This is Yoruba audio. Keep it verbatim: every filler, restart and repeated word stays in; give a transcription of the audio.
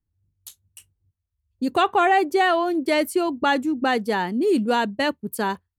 Ìkọ́kọrẹ́ jẹ́ oúnjẹ tí ó gbajúgbajà ní ìlú Abẹ́òkúta.